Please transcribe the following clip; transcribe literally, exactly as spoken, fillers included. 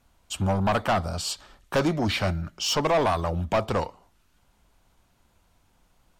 molt marcades que dibuixen sobre l'ala un patró.